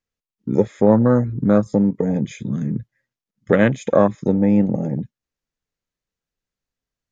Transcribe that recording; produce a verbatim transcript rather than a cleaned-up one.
The former Metham branch line branched off the main line.